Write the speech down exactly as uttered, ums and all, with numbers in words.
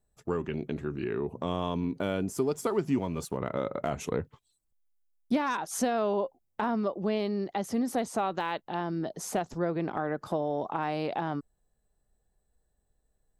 Rogan interview. Um, and so let's start with you on this one, uh, Ashley. Yeah. So um, when as soon as I saw that um, Seth Rogen article, I um,